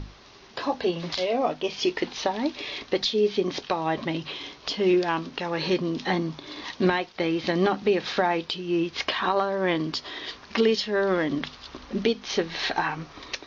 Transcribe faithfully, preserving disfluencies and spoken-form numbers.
copying her, I guess you could say, but she's inspired me to um, go ahead and, and make these and not be afraid to use colour and glitter and bits of um,